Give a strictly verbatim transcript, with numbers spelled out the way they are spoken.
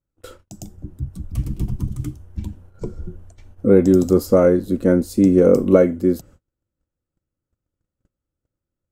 reduce the size. You can see here like this.